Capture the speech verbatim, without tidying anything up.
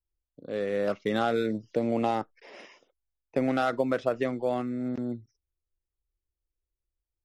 Eh, al final tengo una tengo una conversación con